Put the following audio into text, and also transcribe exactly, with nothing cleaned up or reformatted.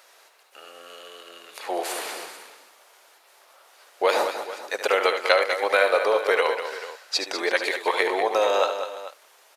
Mm, uf. Bueno, dentro de lo que cabe ninguna de las dos, pero si tuviera que escoger una,